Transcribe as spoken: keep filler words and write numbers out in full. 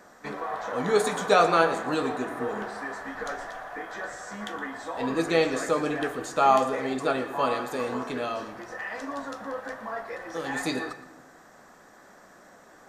Uh, U F C two thousand nine is really good for you. And in this game, there's so many different styles. I mean, it's not even funny. I'm saying you can, um, you see the